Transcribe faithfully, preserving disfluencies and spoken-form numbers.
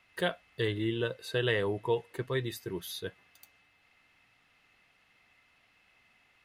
Ca e il Seleuco che poi distrusse.